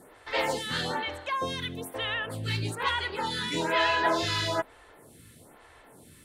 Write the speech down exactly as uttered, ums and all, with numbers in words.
It's gotta be soon. It's gotta be soon.